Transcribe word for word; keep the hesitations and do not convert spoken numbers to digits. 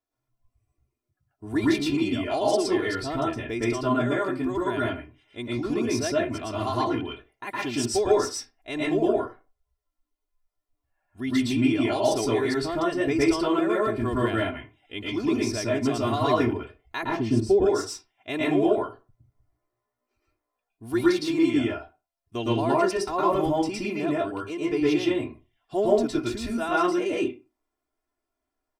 Reach Media also airs content based on American programming, including segments on Hollywood, action sports, and more. Reach Media also airs content based on American programming, including segments on Hollywood, action sports, and more. Reach Media, the largest out-of-home T V network in Beijing, home to the two thousand eight